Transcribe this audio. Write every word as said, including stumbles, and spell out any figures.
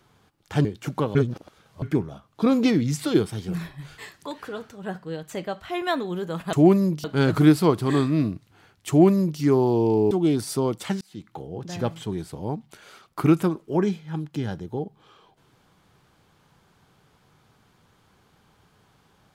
단 주가가 높게 올라. 그런 게 있어요, 사실은. 꼭 그렇더라고요. 제가 팔면 오르더라고요. 좋은 네, 그래서 저는 좋은 기업 속에서 찾을 수 있고 네. 지갑 속에서 그렇다면 오래 함께 해야 되고